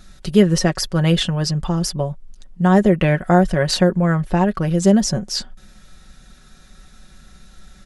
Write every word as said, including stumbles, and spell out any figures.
To give this explanation was impossible. Neither dared Arthur assert more emphatically his innocence.